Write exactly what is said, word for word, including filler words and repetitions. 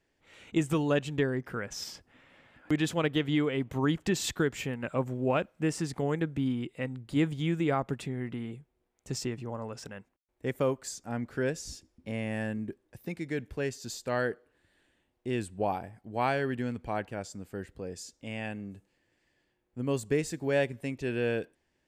is the legendary Chris. We just want to give you a brief description of what this is going to be and give you the opportunity to see if you want to listen in. Hey folks, I'm Chris, and I think a good place to start is why. Why are we doing the podcast in the first place? And the most basic way I can think to, to